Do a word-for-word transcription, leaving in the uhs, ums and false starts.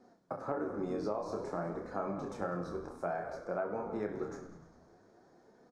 A part of me is also trying to come to terms with the fact that I won't be able to tr-